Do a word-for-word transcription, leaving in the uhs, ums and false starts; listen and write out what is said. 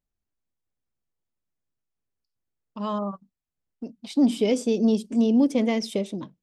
哦，你是你学习你你目前在学什么？